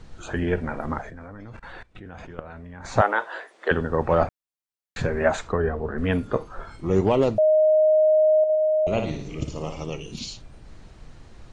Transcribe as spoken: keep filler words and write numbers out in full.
conseguir nada más y nada menos que una ciudadanía sana, que lo único que puede hacer es de asco y aburrimiento. Lo igual a salario de los trabajadores.